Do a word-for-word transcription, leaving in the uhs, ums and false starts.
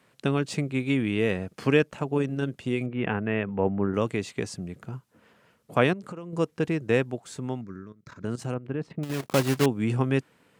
등을 챙기기 위해 불에 타고 있는 비행기 안에 머물러 계시겠습니까? 과연 그런 것들이 내 목숨은 물론 다른 사람들의 생명까지도 위험에